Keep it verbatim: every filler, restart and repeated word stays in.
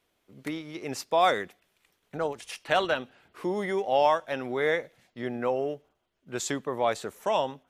be inspired. You know, tell them who you are and where you know the supervisor from,